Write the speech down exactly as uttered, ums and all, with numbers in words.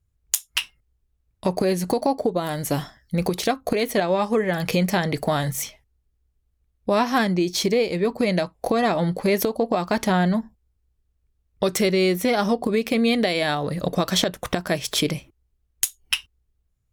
Okwezi kw'okubanza nikukira kukureetera wahurira nk'entandikwansi. Wahandikire ebyokwenda kukora omu kwezi okwo kwa kataano? Otereeze aho kubiika emyenda yawe okwa kashatu kutakahikire?